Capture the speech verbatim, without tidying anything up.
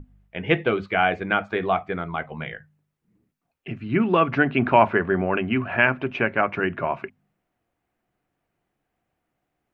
and hit those guys and not stay locked in on Michael Mayer. If you love drinking coffee every morning, you have to check out Trade Coffee.